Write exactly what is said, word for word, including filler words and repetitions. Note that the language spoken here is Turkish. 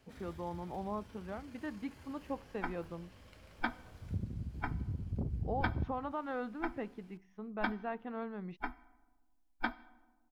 yapıyordu onun, onu hatırlıyorum. Bir de Dixon'u çok seviyordum. O sonradan öldü mü peki Dixon? Ben izlerken ölmemiştim.